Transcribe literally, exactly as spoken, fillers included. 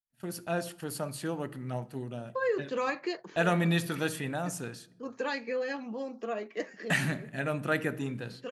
Foi, acho que foi Santos Silva que na altura Foi o Troika. era o Ministro das Finanças. O Troika, ele é um bom Troika. Era um troika-tintas.